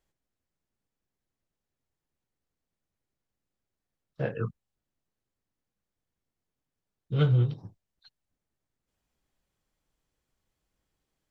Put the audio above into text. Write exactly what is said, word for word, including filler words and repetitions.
É, eu- Uhum.